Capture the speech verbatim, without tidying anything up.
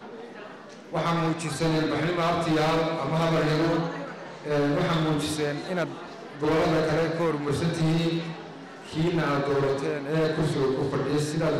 waxaan muujiseen ilbaxnimo abtiyaal ama habaryaro waxaan muujiseen inaad gobolada kale ka hormarsan tihiin kiina aad doorateen ee kursiga ku fadhiya sidaad